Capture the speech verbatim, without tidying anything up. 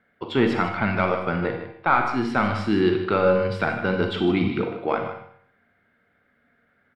我最常看到的分类大致上是跟闪灯的处理有关。